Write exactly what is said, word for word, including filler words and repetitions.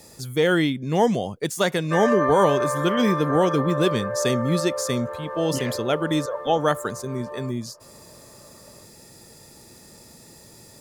It's very normal. It's like a normal world. It's literally the world that we live in. Same music, same people, same yeah. celebrities, all referenced in these in these